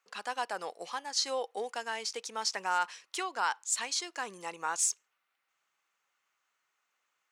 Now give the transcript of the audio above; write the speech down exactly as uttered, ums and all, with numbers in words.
方々のお話をお伺いしてきましたが、今日が最終回になります。